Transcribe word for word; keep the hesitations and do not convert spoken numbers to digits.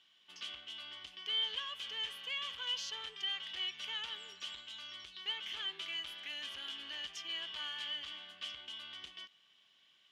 Die Luft ist hier frisch und erquickend. Wer krank ist, gesundet hier bald.